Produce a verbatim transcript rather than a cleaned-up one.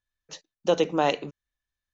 dat ik my